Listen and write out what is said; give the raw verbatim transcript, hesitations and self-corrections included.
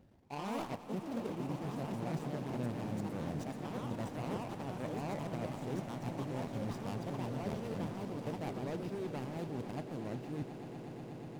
All activity individuals national learning programs the start are all about safe, ethical, and responsible luxury. It's that luxury ride without the luxury